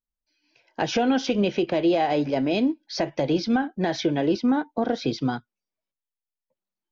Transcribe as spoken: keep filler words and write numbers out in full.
Això no significaria aïllament, sectarisme, nacionalisme o racisme.